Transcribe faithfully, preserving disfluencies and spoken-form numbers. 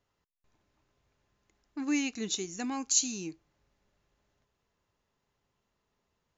выключись замолчи